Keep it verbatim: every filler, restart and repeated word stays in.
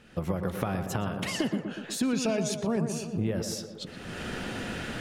Motherfucker five times. Suicide sprints. Yes.